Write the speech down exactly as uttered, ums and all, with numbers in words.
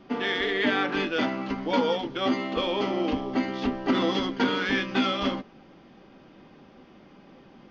Day after the walked up low.